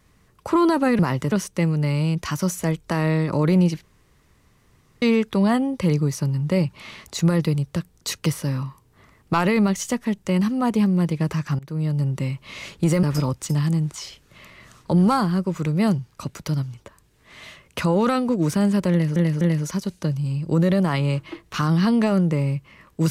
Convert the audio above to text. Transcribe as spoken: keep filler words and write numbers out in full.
코로나 바이러스 말대로스 때문에 다섯 살 딸 어린이집 일 동안 데리고 있었는데 주말 되니 딱 죽겠어요. 말을 막 시작할 땐 한마디 한마디가 다 감동이었는데 이제 답을 어찌나 하는지. 엄마 하고 부르면 겁부터 납니다. 겨울왕국 우산 사달래서 사줬더니 오늘은 아예 방 한가운데